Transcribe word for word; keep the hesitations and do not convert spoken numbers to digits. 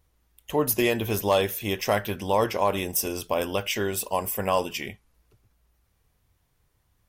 Towards the end of his life he attracted large audiences by lectures on phrenology.